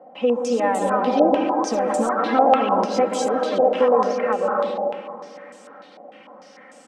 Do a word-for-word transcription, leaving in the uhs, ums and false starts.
P T R negative, so it's not helping the section to fully recover.